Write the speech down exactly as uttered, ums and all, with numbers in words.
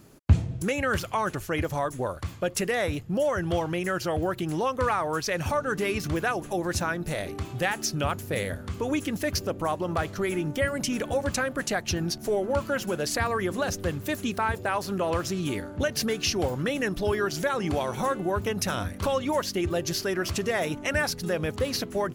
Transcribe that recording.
Mainers aren't afraid of hard work, but today, more and more Mainers are working longer hours and harder days without overtime pay. That's not fair. But we can fix the problem by creating guaranteed overtime protections for workers with a salary of less than fifty-five thousand dollars a year. Let's make sure Maine employers value our hard work and time. Call your state legislators today and ask them if they support